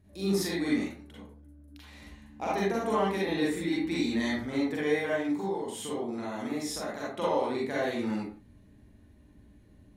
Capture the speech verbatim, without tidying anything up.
Inseguimento. Attentato anche nelle Filippine, mentre era in corso una messa cattolica in un